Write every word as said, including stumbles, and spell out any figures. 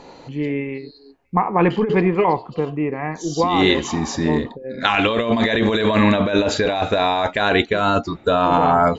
G- Ma vale pure per il rock, per dire, eh? Sì, Uguale, sì, a sì. volte. Ah, loro magari volevano una bella serata carica, tutta Esatto,